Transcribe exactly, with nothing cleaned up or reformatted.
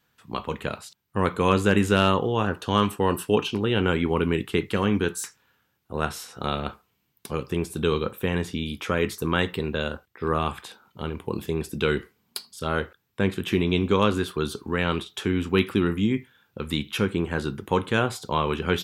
for my podcast. All right, guys, that is uh, all I have time for, unfortunately. I know you wanted me to keep going, but alas, uh, I've got things to do. I've got fantasy trades to make and uh, draft unimportant things to do. So thanks for tuning in, guys. This was round two's weekly review of the Choking Hazard, the podcast. I was your host,